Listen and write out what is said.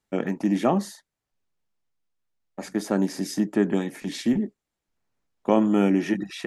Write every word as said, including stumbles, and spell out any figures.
euh, intelligence, parce que ça nécessite de réfléchir, comme euh, le jeu d'échecs.